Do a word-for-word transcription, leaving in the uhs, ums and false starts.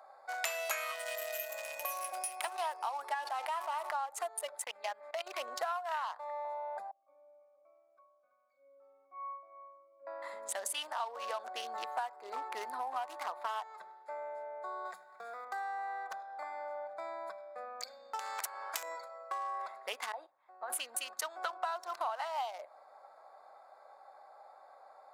今日我會教大家打一個七夕情人 dating 裝啊！首先我會用電熱髮捲捲好我啲頭髮，你睇我似唔似中東包租婆呢？